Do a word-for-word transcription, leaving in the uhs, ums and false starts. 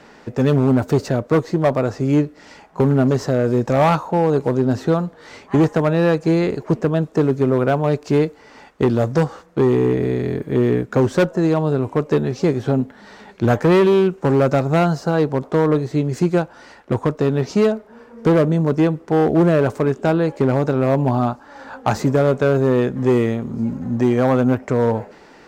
Tenemos una fecha próxima para seguir con una mesa de trabajo, de coordinación, y de esta manera que justamente lo que logramos es que eh, las dos eh, eh, causantes, digamos, de los cortes de energía, que son la C R E L por la tardanza y por todo lo que significa los cortes de energía, pero al mismo tiempo una de las forestales, que las otras las vamos a, a citar a través de, de, de, digamos, de nuestro